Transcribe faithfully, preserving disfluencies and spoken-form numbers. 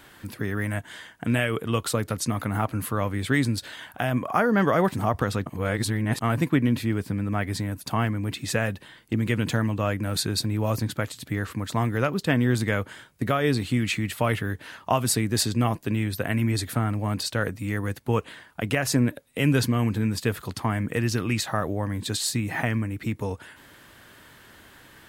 Three Arena, and now it looks like that's not going to happen for obvious reasons. Um, I remember I worked in Hot Press like Arena, and I think we had an interview with him in the magazine at the time in which he said he'd been given a terminal diagnosis and he wasn't expected to be here for much longer. That was ten years ago. The guy is a huge, huge fighter. Obviously, this is not the news that any music fan wanted to start the year with, but I guess in in this moment and in this difficult time, it is at least heartwarming just to see how many people